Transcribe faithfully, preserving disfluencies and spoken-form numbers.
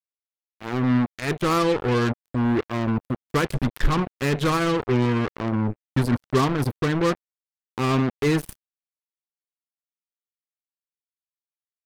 um, agile or to um, try to become agile or um, using Scrum as a framework um, is